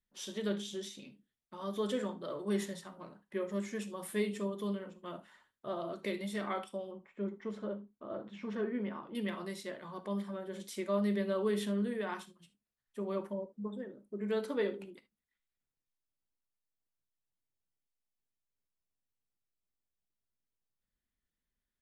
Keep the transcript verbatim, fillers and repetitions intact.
实际的执行，然后做这种的卫生相关的，比如说去什么非洲做那种什么。呃，给那些儿童就注册呃注射疫苗疫苗那些，然后帮助他们就是提高那边的卫生率啊什么什么。就我有朋友工作这个，我就觉得特别有意义。